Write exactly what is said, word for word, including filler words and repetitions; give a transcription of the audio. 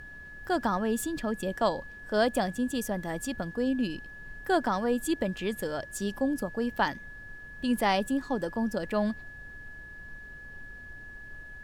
各岗位薪酬结构和奖金计算的基本规律、各岗位基本职责及工作规范，并在今后的工作中